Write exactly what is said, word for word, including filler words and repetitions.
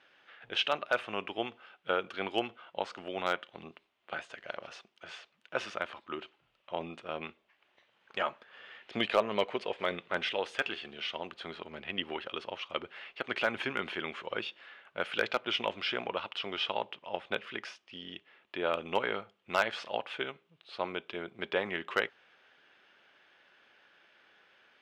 Es stand einfach nur drum, äh, drin rum, aus Gewohnheit und weiß der Geil was. Es, es ist einfach blöd. Und ähm, ja, jetzt muss ich gerade noch mal kurz auf mein, mein schlaues Zettelchen hier schauen, beziehungsweise auf mein Handy, wo ich alles aufschreibe. Ich habe eine kleine Filmempfehlung für euch. Äh, vielleicht habt ihr schon auf dem Schirm oder habt schon geschaut auf Netflix die, der neue Knives Out Film zusammen mit, dem, mit Daniel Craig.